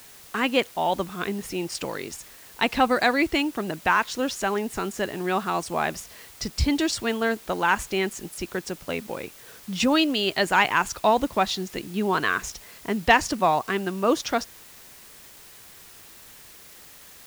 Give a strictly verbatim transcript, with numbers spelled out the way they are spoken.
I get all the behind-the-scenes stories. I cover everything from The Bachelor, Selling Sunset, and Real Housewives to Tinder Swindler, The Last Dance, and Secrets of Playboy. Join me as I ask all the questions that you want asked. And best of all, I'm the most trusted